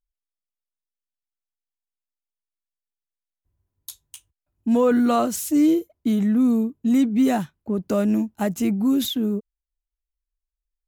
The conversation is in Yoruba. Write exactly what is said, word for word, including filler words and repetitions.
Mo lọ sí ìlú Libya, Cotonou àti Gúúsù